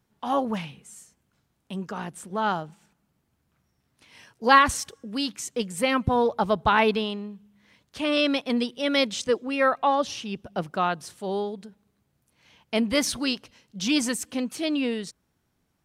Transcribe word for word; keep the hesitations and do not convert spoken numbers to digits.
always in God's love. Last week's example of abiding came in the image that we are all sheep of God's fold. And this week, Jesus continues